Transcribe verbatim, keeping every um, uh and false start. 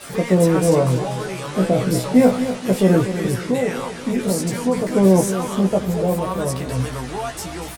которого его это успех, который пришел, и успех, которого не так недавно.